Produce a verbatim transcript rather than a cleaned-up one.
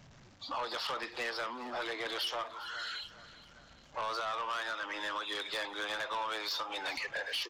ahogy a Fradit nézem, elég erős a, az állománya, nem hinném, hogy ők gyengülnének, ahol viszont mindenképpen erős.